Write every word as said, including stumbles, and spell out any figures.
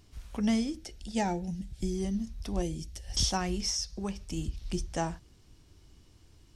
Gwneud iawn un dweud llais wedi gyda.